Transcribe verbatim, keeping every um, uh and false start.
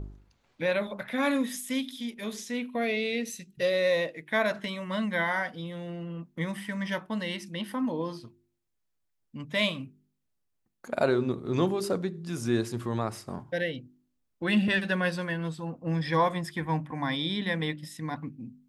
Pera, cara, eu sei que eu sei qual é esse. É, cara, tem um mangá em um, em um filme japonês bem famoso. Não tem? Cara, eu, não- eu não vou saber dizer essa informação. Peraí. O enredo é mais ou menos um- uns jovens que vão para uma ilha, meio que se ma-